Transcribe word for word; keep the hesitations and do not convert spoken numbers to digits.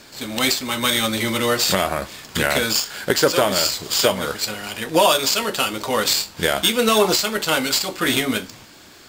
I'm wasting my money on the humidors. Uh-huh. Because yeah. Except on the summer. Around here. Well, in the summertime, of course. Yeah. Even though in the summertime it's still pretty humid.